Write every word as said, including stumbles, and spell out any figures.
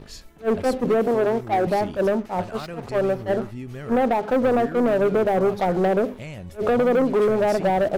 यांच्यात फिर्यादीवरून कायदा कलम पासष्ट अनुसार गुन्हा दाखल झाल्याचे नैवेद्य दारू पाडणारे रेकॉर्डवरील गुन्हेगार गार